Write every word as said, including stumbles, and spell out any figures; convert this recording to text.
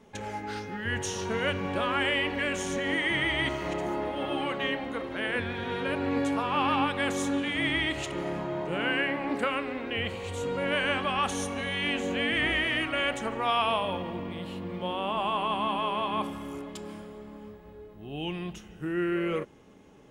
Schütze dein Gesicht vor dem grellen Tageslicht, denk an nichts mehr, was die Seele traurig macht, und hör